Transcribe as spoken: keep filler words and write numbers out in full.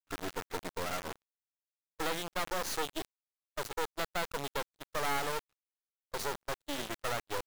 Leginkább az, hogy az ötletek, amiket kitalálok, azoknak illik a legjobb.